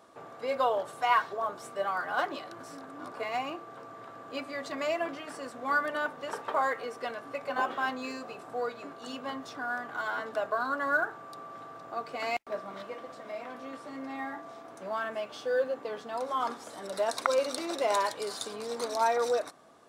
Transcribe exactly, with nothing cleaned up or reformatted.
big old fat lumps that aren't onions, okay? If your tomato juice is warm enough, this part is going to thicken up on you before you even turn on the burner, okay? Because when you get the tomato juice in there, you want to make sure that there's no lumps, and the best way to do that is to use a wire whip.